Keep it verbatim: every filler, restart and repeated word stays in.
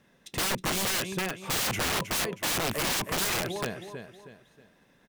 eighteen percent hydro, eighteen percent